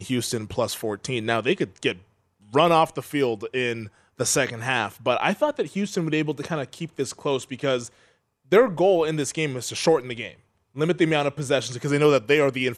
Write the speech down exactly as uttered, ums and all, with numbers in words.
Houston plus fourteen. Now, they could get run off the field in the second half, but I thought that Houston would be able to kind of keep this close because their goal in this game is to shorten the game, limit the amount of possessions, because they know that they are the